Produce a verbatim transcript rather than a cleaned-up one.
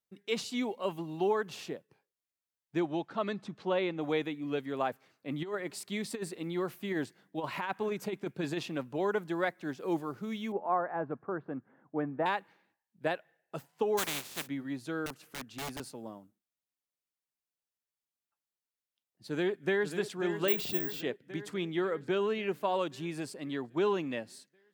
an issue of lordship that will come into play in the way that you live your life. And your excuses and your fears will happily take the position of board of directors over who you are as a person, when that, that authority should be reserved for Jesus alone. So there, there's this relationship between your ability to follow Jesus and your willingness